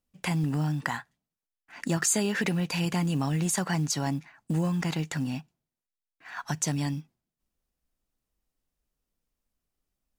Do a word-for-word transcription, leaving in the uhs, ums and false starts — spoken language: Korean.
단 무언가, 역사의 흐름을 대단히 멀리서 관조한 무언가를 통해 어쩌면